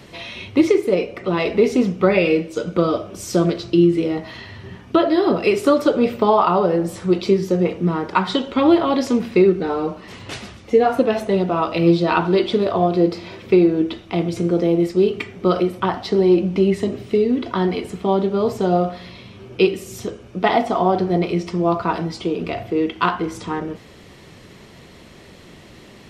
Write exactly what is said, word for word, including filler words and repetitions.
This is sick. Like, this is braids, but so much easier. But no, it still took me four hours, which is a bit mad. I should probably order some food now. See, that's the best thing about Asia. I've literally ordered food every single day this week, but it's actually decent food and it's affordable, so it's better to order than it is to walk out in the street and get food at this time.